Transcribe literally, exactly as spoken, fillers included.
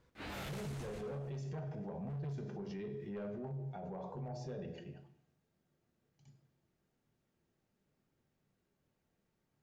Un réalisateur espère pouvoir monter ce projet et avoue avoir commencé à l'écrire.